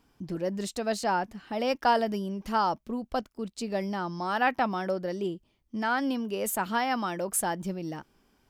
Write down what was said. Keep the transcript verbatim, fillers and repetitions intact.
ದುರದೃಷ್ಟವಶಾತ್, ಹಳೇ ಕಾಲದ ಇಂಥಾ ಅಪ್ರೂಪದ್ ಕುರ್ಚಿಗಳ್ನ ಮಾರಾಟ ಮಾಡೋದ್ರಲ್ಲಿ ನಾನ್ ನಿಮ್ಗೆ ಸಹಾಯ ಮಾಡೋಕ್ ಸಾಧ್ಯವಿಲ್ಲ.